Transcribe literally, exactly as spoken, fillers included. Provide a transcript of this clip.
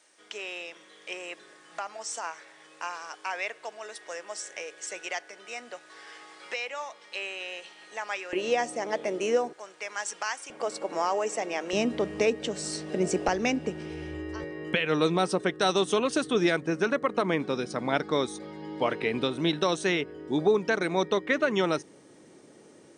que eh, vamos a, a, a ver cómo los podemos eh, seguir atendiendo. Pero eh, la mayoría se han atendido con temas básicos como agua y saneamiento, techos principalmente. Pero los más afectados son los estudiantes del departamento de San Marcos, porque en dos mil doce hubo un terremoto que dañó las